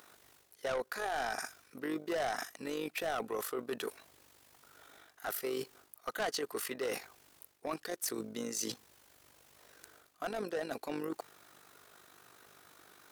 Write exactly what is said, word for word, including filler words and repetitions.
Yaw kaa biribi a n'entwa aborɔfo bi do. Afei, ɔka kyerɛ Kofi dɛ wɔnka tew binzi. Ɔnam dɛ na kɔmruku